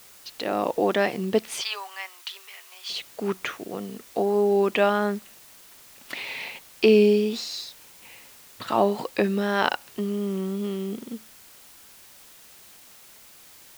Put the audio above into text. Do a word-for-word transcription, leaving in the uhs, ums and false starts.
oder in Beziehungen, die mir nicht gut tun, oder ich brauche immer mh,